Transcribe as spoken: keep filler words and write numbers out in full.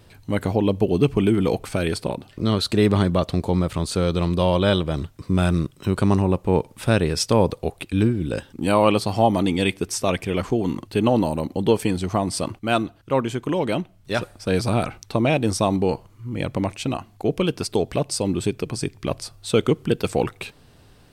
Man verkar hålla både på Luleå och Färjestad. Nu skriver han ju bara att hon kommer från söder om Dalälven. Men hur kan man hålla på Färjestad och Luleå? Ja, eller så har man ingen riktigt stark relation till någon av dem. Och då finns ju chansen. Men radiopsykologen ja. säger så här. Ta med din sambo mer på matcherna. Gå på lite ståplats om du sitter på sittplats. Sök upp lite folk.